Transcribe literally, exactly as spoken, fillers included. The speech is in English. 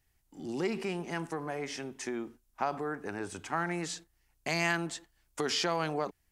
leaking information to Hubbard and his attorneys, and for showing what